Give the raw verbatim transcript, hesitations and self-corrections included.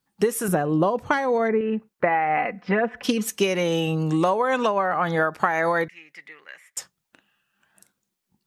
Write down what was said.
This is a low priority that just keeps getting lower and lower on your priority to-do list.